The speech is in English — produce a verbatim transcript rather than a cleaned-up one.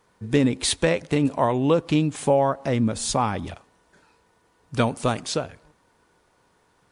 been expecting or looking for a Messiah? Don't think so.